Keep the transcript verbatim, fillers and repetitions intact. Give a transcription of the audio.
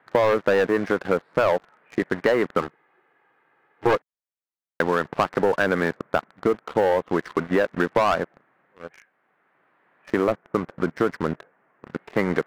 As far as they had injured herself, she forgave them. But they were implacable enemies of that good cause which would yet revive. She left them to the judgment of the King of